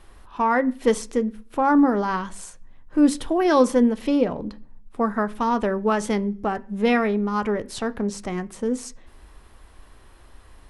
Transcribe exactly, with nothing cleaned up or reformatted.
hard-fisted farmer lass, whose toils in the field, for her father was in but very moderate circumstances,